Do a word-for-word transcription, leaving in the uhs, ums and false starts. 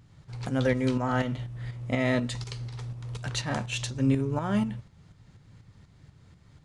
another new line and attach to the new line.